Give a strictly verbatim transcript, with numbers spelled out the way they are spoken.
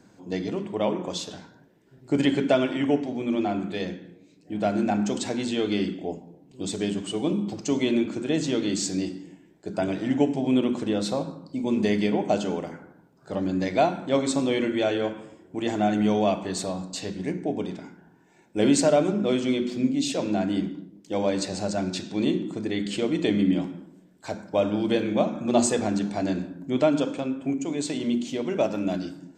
내게로 돌아올 것이라. 그들이 그 땅을 일곱 부분으로 나누되 유다는 남쪽 자기 지역에 있고 요셉의 족속은 북쪽에 있는 그들의 지역에 있으니 그 땅을 일곱 부분으로 그려서 이곳 내게로 가져오라. 그러면 내가 여기서 너희를 위하여 우리 하나님 여호와 앞에서 제비를 뽑으리라. 레위 사람은 너희 중에 분깃이 없나니 여호와의 제사장 직분이 그들의 기업이 됨이며 갓과 루벤과 므낫세 반지파는 요단 저편 동쪽에서 이미 기업을 받았나니